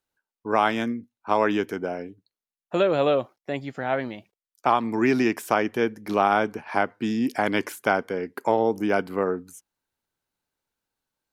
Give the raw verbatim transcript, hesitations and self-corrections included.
Ryan, how are you today? Hello, hello. Thank you for having me. I'm really excited, glad, happy, and ecstatic. All the adverbs.